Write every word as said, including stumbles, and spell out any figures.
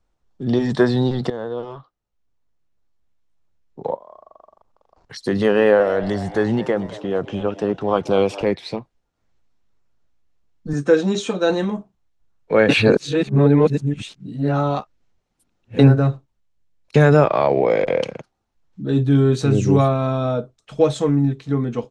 Les États-Unis, le Canada. Ouah, je te dirais euh, les États-Unis quand même, parce qu'il y a plusieurs territoires avec l'Alaska et tout ça. Les États-Unis sur dernier mot? Ouais. J'ai demandé moi. Il y a In- Canada. Canada, ah ouais. Et de, ça se joue à trois cent mille kilomètres,